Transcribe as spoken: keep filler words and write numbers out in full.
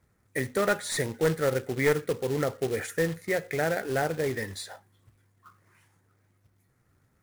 El tórax se encuentra recubierto por una pubescencia clara, larga y densa.